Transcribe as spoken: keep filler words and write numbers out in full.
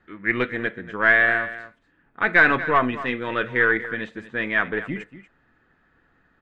we're looking at the draft. I got no problem you saying we're going to let Harry finish this thing out, but if you